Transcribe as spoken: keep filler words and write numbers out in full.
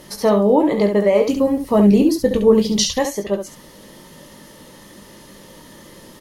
Testosteron in der Bewältigung von lebensbedrohlichen Stresssituationen